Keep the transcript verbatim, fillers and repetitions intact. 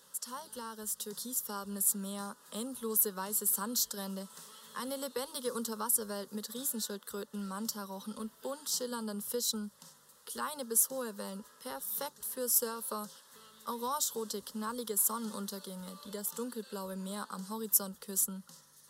Kristallklares, türkisfarbenes Meer, endlose weiße Sandstrände, eine lebendige Unterwasserwelt mit Riesenschildkröten, Mantarochen und bunt schillernden Fischen, kleine bis hohe Wellen, perfekt für Surfer, orangerote, knallige Sonnenuntergänge, die das dunkelblaue Meer am Horizont küssen,